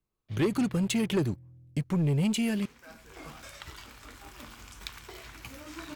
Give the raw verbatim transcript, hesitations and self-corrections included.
బ్రేకులు పనిచేయట్లేదు. ఇప్పుడు నేనేం చెయ్యాలి?